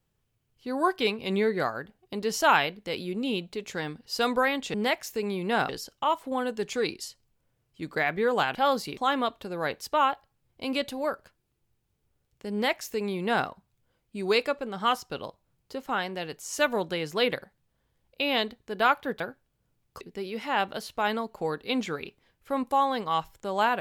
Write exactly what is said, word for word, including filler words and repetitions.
You're working in your yard and decide that you need to trim some branches. Next thing you know is off one of the trees. You grab your ladder, tells you climb up to the right spot and get to work. The next thing you know, you wake up in the hospital to find that it's several days later, and the doctor tells you that you have a spinal cord injury from falling off the ladder.